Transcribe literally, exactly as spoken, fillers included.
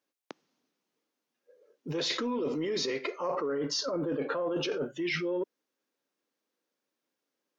The School of Music operates under the College of Visual